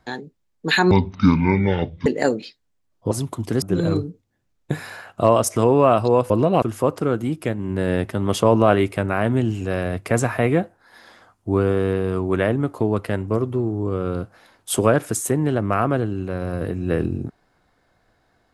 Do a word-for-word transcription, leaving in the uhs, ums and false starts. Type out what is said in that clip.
يعني محمد جلال عبد القوي. لازم كنت لسه القوي. امم اه اصل هو هو والله العظيم في الفترة دي كان كان ما شاء الله عليه، كان عامل آه، كذا حاجة. و... ولعلمك هو كان برضو آه، صغير في السن لما عمل ال... ال... ال...